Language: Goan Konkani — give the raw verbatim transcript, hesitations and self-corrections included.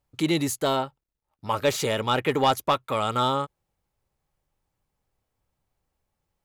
कितें दिसता, म्हाका शॅर मार्केट वाचपाक कळना?